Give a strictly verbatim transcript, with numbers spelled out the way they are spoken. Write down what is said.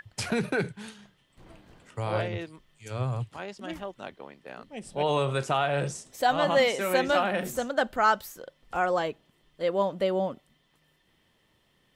Try. Why is, yeah. Why is my health not going down? All of the tires. Some oh, of the so some of tires. some of the props are like they won't they won't